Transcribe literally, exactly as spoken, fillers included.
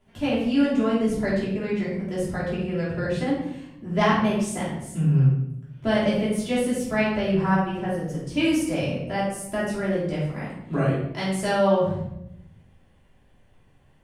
Okay, if you enjoyed this particular drink with this particular person, that makes sense. Mm-hmm. But if it's just a Sprite that you have because it's a Tuesday, that's that's really different. Right. And so